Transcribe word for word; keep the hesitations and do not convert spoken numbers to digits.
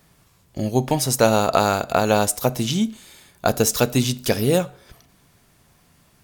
On repense à, ta, à, à la stratégie, à ta stratégie de carrière.